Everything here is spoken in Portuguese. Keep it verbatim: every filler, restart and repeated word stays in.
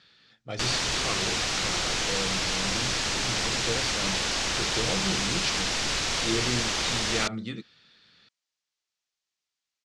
Mas isso que você falou é muito interessante. Porque tem um algoritmo que ele, que à medida